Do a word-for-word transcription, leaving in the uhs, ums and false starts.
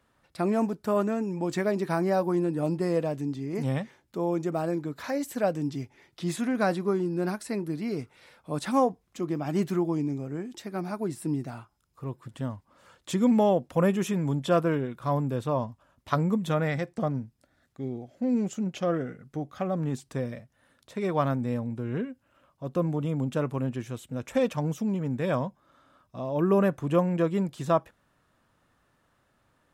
작년부터는 뭐 제가 이제 강의하고 있는 연대라든지 예. 또 이제 많은 그 카이스트라든지 기술을 가지고 있는 학생들이 어, 창업 쪽에 많이 들어오고 있는 거를 체감하고 있습니다. 그렇군요. 지금 뭐 보내주신 문자들 가운데서 방금 전에 했던 그 홍순철 북 칼럼니스트의 책에 관한 내용들 어떤 분이 문자를 보내주셨습니다. 최정숙님인데요. 어, 언론의 부정적인 기사